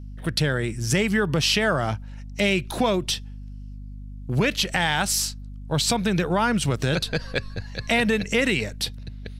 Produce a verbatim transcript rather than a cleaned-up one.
Secretary Xavier Becerra a, quote, witch ass, or something that rhymes with it, and an idiot.